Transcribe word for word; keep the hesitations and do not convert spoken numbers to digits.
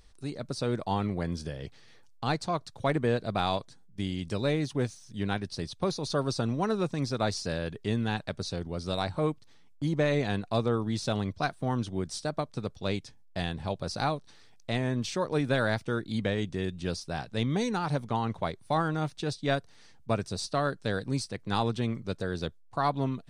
The episode on Wednesday, I talked quite a bit about the delays with United States Postal Service, and one of the things that I said in that episode was that I hoped eBay and other reselling platforms would step up to the plate and help us out, and shortly thereafter, eBay did just that. They may not have gone quite far enough just yet, but it's a start. They're at least acknowledging that there is a problem,